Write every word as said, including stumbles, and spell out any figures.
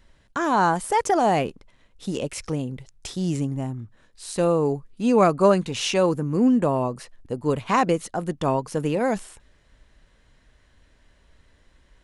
"Ah, Satellite!" he exclaimed, teasing them. "So you are going to show the moon dogs the good habits of the dogs of the earth."